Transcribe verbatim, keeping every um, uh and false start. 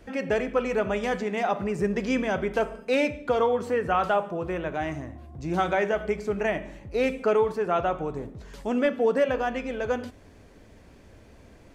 के दरीपली रमैया जी ने अपनी जिंदगी में अभी तक एक करोड़ से ज्यादा पौधे लगाए हैं। जी हां गाइस, आप ठीक सुन रहे हैं, एक करोड़ से ज्यादा पौधे। उनमें पौधे लगाने की लगन